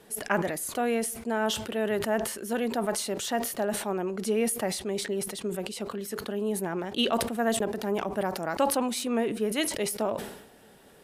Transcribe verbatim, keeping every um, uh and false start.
Adres. To jest nasz priorytet, zorientować się przed telefonem, gdzie jesteśmy, jeśli jesteśmy w jakiejś okolicy, której nie znamy i odpowiadać na pytania operatora. To, co musimy wiedzieć, to jest to,